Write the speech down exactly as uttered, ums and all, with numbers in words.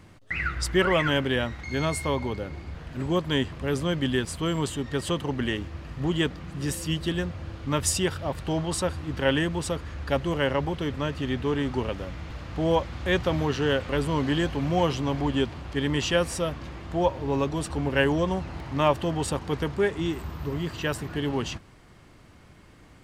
С первого ноября две тысячи двенадцатого года льготный проездной билет стоимостью пятьсот рублей будет действителен на всех автобусах и троллейбусах, которые работают на территории города. По этому же проездному билету можно будет перемещаться по Вологодскому району на автобусах ПТП и других частных перевозчиков.